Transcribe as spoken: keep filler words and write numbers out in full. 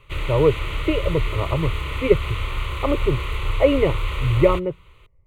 tower ꯇꯦꯛ ꯑꯃ ꯀꯥ ꯑꯃ ꯄꯤꯔꯛꯈꯤ ꯑꯃꯁꯨꯡ ꯑꯩꯅ ꯌꯥꯝꯅ